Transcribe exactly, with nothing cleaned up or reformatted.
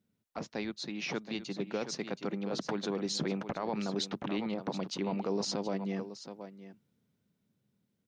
Остаются еще две делегации, которые не воспользовались своим правом на выступление по мотивам голосования.